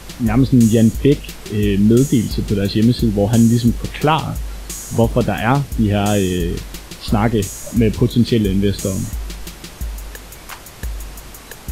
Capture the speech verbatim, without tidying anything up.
nærmest en Jan Bæk øh, meddelelse på deres hjemmeside, hvor han ligesom forklarer, hvorfor der er de her øh, snakke med potentielle investorer.